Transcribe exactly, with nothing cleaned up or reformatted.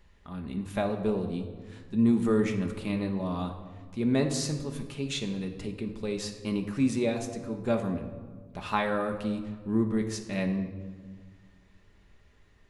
on infallibility, the new version of canon law, the immense simplification that had taken place in ecclesiastical government, the hierarchy, rubrics, and